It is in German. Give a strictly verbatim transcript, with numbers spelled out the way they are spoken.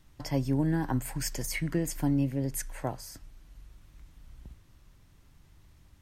Bataillone am Fuß des Hügels von Neville's Cross.